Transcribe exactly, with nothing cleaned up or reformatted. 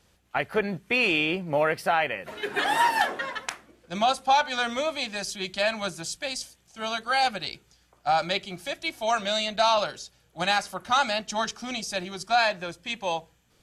I couldn't be more excited. The most popular movie this weekend was the space thriller Gravity, uh, making fifty-four million dollars. When asked for comment, George Clooney said he was glad those people